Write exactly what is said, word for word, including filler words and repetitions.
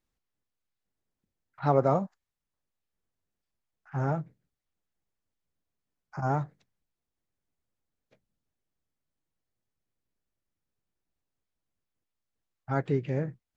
हाँ बताओ। हाँ हाँ। हाँ ठीक है।